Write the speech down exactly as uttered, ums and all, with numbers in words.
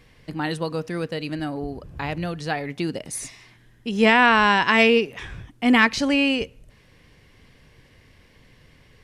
Like, might as well go through with it, even though I have no desire to do this. Yeah, I, and actually,